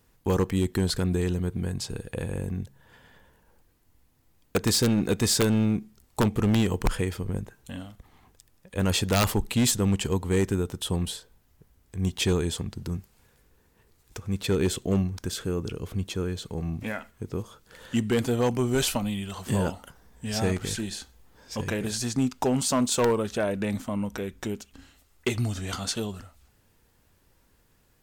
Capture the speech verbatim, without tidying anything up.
waarop je je kunst kan delen met mensen. En het is een, het is een compromis op een gegeven moment. Ja. En als je daarvoor kiest, dan moet je ook weten dat het soms niet chill is om te doen. Toch niet chill is om te schilderen of niet chill is om... Ja. Je, toch? Je bent er wel bewust van in ieder geval. Ja, ja zeker. Precies. Oké, okay, dus het is niet constant zo dat jij denkt van... Oké, okay, kut, ik moet weer gaan schilderen.